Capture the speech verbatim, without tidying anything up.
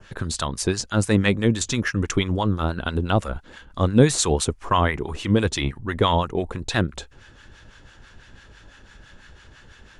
circumstances, as they make no distinction between one man and another, are no source of pride or humility, regard or contempt.